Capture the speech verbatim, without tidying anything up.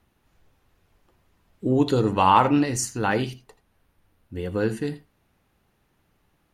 Oder waren es vielleicht Werwölfe?